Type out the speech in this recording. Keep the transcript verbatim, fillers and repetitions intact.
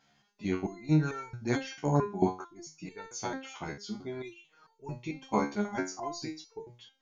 Die Ruine der Spornburg ist jederzeit frei zugänglich und dient heute als Aussichtspunkt.